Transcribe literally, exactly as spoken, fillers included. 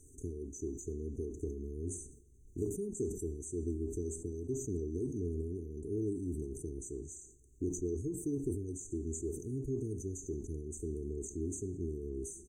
Tired cheeks on their birthday nose. The concert class will be replaced by additional late morning and early evening classes, which will hopefully provide students with ample digestion times from their most recent meals.